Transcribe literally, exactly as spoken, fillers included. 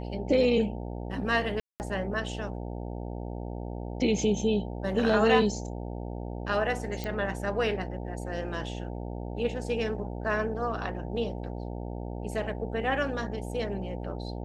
gente, sí. Las madres de Plaza de Mayo. Sí, sí, sí. Bueno, sí, ahora, ahora se les llama las abuelas de Plaza de Mayo. Y ellos siguen buscando a los nietos. Y se recuperaron más de cien nietos.